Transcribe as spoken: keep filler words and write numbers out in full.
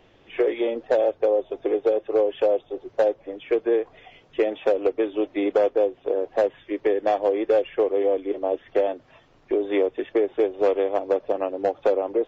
شایعه این طرح توسط وزارت راه و شهرسازی تدوین شده که انشالله به زودی بعد از تصویب نهایی در شورای عالی مسکن جزئیاتش به استحضار هموطنان محترم رسید.